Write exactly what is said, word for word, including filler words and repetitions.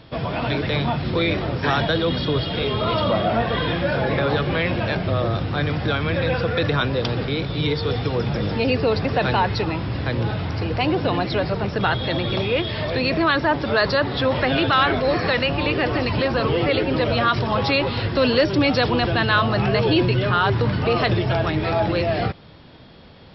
देखते हैं कोई ज़्यादा लोग सोचते हैं इस बारे में। डेवलपमेंट, अनएम्प्लॉयमेंट, इन सब पे ध्यान देना चाहिए, ये सोच के वोट करना, यही सोच के सरकार चुने। हाँ जी, चलिए, थैंक यू सो मच रजत हमसे बात करने के लिए। तो ये थे हमारे साथ रजत, जो पहली बार वोट करने के लिए घर से निकले ज़रूर थे, लेकिन जब यहाँ पहुँचे तो लिस्ट में जब उन्हें अपना नाम नहीं दिखा तो बेहद डिसअपॉइंटेड हुए।